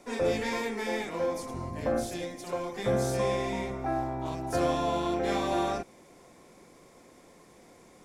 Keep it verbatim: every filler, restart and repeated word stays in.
Vil I vil med os, tog se, tog se.